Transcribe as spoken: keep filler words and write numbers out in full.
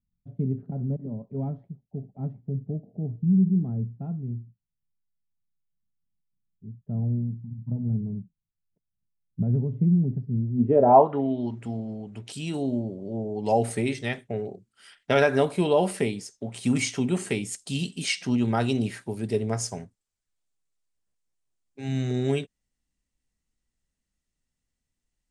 Teria ficado melhor. Eu acho que ficou, acho que foi um pouco corrido demais, sabe? Então, um problema. Mas eu gostei muito, assim, em geral, do, do, do que o, o LoL fez, né? Com... Na verdade, não o que o LoL fez, o que o estúdio fez. Que estúdio magnífico, viu, de animação. Muito.